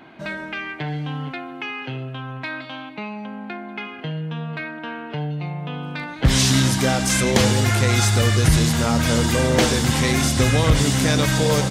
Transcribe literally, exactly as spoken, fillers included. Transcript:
Got sword in case, though this is not her lord, in case the one who can afford